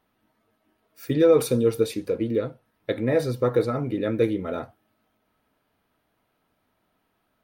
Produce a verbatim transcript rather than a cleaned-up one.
Filla dels senyors de Ciutadilla, Agnès es va casar amb Guillem de Guimerà.